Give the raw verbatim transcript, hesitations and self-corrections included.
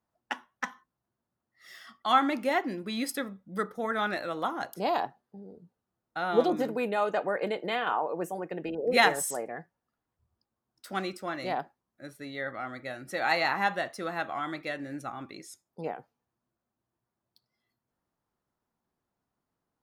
Armageddon. We used to report on it a lot. Yeah. Um, Little did we know that we're in it now. It was only going to be eight yes. years later. twenty twenty yeah. is the year of Armageddon. So I, I have that too. I have Armageddon and zombies. Yeah.